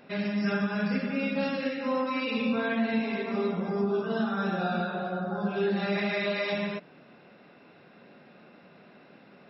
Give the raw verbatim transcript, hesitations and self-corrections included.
समझ के कर कोई पढ़े तो भूल आला भूल है।